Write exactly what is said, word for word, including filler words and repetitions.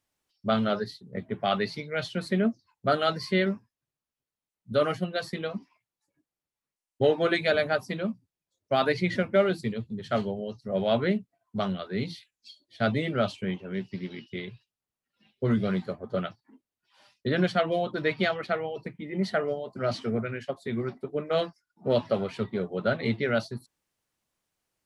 বাংলাদেশ একটি প্রাদেশিক রাষ্ট্র ছিল। বাংলাদেশের জনসংখ্যা ছিল, ভৌগোলিক এলাকা ছিল, প্রাদেশিক সরকারও ছিল, কিন্তু সার্বভৌমত্বের অভাবে বাংলাদেশ স্বাধীন রাষ্ট্র হিসাবে পৃথিবীতে পরিগণিত হতো না। এই জন্য সার্বভৌমত্ব দেখি আমরা, সার্বভৌমত্ব কি জিনিস? সার্বভৌমত্ব রাষ্ট্র গঠনের সবচেয়ে গুরুত্বপূর্ণ ও অত্যাবশ্যকীয় উপাদান। এটি রাষ্ট্রের